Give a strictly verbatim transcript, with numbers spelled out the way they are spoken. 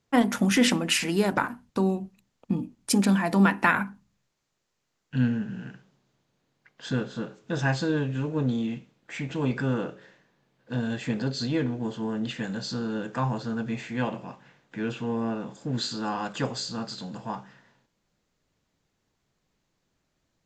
看从事什么职业吧，都嗯竞争还都蛮大。嗯，是是，这才是如果你去做一个呃选择职业，如果说你选的是刚好是那边需要的话，比如说护士啊、教师啊这种的话，